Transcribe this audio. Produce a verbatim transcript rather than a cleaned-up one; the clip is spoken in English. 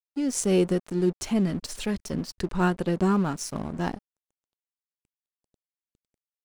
You say that the lieutenant threatened to Padre Damaso that